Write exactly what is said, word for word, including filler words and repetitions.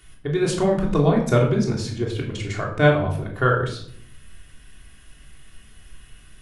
Maybe the storm put the lights out of business, suggested Mister Sharp. That often occurs.